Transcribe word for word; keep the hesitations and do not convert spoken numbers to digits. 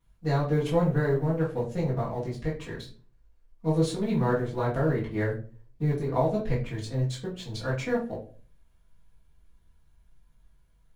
Now, there's one very wonderful thing about all these pictures. Although so many martyrs lie buried here, nearly all the pictures and inscriptions are cheerful.